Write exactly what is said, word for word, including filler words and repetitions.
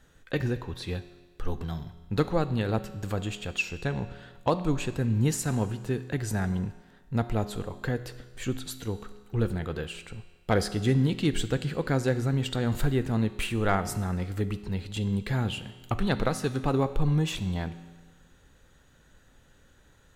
egzekucję próbną. Dokładnie lat dwadzieścia trzy temu odbył się ten niesamowity egzamin na placu Roquette wśród strug ulewnego deszczu. Paryskie dzienniki przy takich okazjach zamieszczają felietony pióra znanych, wybitnych dziennikarzy. Opinia prasy wypadła pomyślnie.